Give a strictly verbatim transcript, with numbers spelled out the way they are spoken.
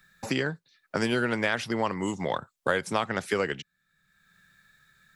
healthier, and then you're going to naturally want to move more, right? It's not going to feel like a